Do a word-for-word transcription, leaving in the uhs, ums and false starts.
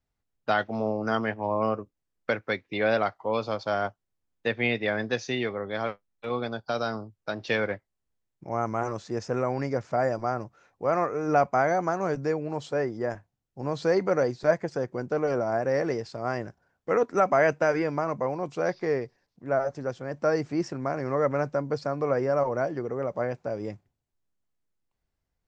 da como una mejor perspectiva de las cosas, o sea, definitivamente sí, yo creo que es algo que no está tan, tan chévere. Bueno, mano, sí, esa es la única falla, mano. Bueno, la paga, mano, es de uno seis ya. Uno seis, pero ahí sabes que se descuenta lo de la A R L y esa vaina. Pero la paga está bien, mano. Para uno, sabes que la situación está difícil, mano, y uno que apenas está empezando la vida laboral, yo creo que la paga está bien.